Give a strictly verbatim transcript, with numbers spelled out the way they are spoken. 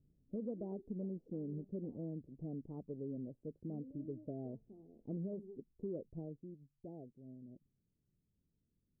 He'll go back to the machine. He couldn't learn to tend properly in the six months he was there, and he'll stick to it till he does learn it.